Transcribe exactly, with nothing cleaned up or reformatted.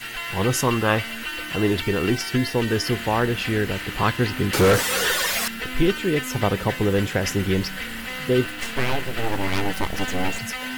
on a Sunday. I mean, there's been at least two Sundays so far this year that the Packers have been poor. The Patriots have had a couple of interesting games. They've